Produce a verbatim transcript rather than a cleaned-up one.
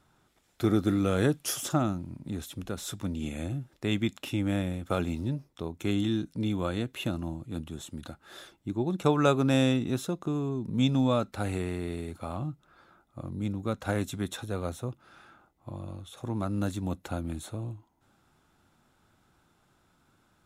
드르들라의 추상이었습니다. 스브니의 데이비드 킴의 바이올린, 또 게일 니와의 피아노 연주였습니다. 이 곡은 겨울 나그네에서 그 민우와 다혜가 어, 민우가 다혜 집에 찾아가서 어, 서로 만나지 못하면서